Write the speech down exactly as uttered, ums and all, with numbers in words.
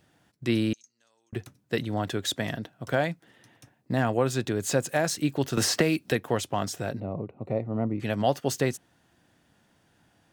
the node that you want to expand, okay? Now, what does it do? It sets S equal to the state that corresponds to that node, okay? Remember, you can have multiple states.